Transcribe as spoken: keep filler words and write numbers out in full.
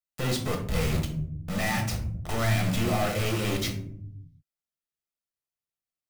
Facebook page, Matt Graham, G R A H